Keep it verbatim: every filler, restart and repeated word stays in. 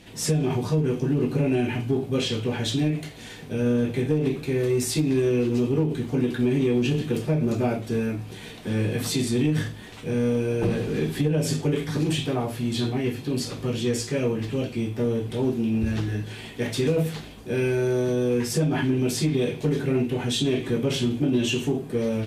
سامح وخولة يقولوا لك رانا نحبوك برشا وتوحشناك. آه كذلك ياسين المبروك يقول لك ما هي وجهتك القادمه بعد آه اف سي زريخ. آه في راس يقول لك تخممش تلعب في جمعيه في تونس ابار جي اس كا والتواركي تعود من الاحتراف. آه سامح من مرسيليا يقول لك رانا توحشناك برشا، نتمنى نشوفوك آه